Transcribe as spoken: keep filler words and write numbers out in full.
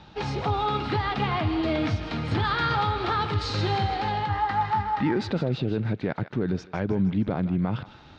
Die Österreicherin hat ihr aktuelles Album Liebe an die Macht